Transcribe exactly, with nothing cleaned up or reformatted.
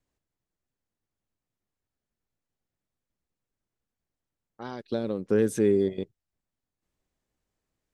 Ah, claro, entonces, eh,